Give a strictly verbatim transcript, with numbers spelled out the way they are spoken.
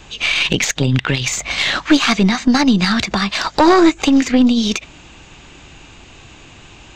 exclaimed Grace. "We have enough money now to buy all the things we need."